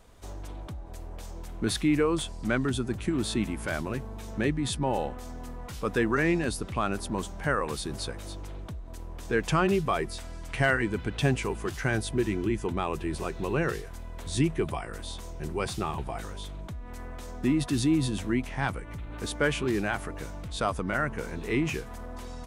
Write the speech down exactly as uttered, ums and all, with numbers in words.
Mosquitoes, members of the Culicidae family, may be small, but they reign as the planet's most perilous insects. Their tiny bites carry the potential for transmitting lethal maladies like malaria, Zika virus, and West Nile virus. These diseases wreak havoc, especially in Africa, South America, and Asia,